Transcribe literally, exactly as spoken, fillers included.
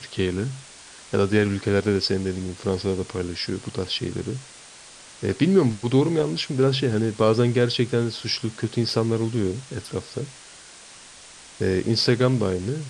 Türkiye'yle. Ya da diğer ülkelerde de senin dediğin gibi Fransa'da da paylaşıyor bu tarz şeyleri. E, bilmiyorum bu doğru mu yanlış mı biraz şey hani bazen gerçekten de suçlu kötü insanlar oluyor etrafta. E, Instagram da aynı.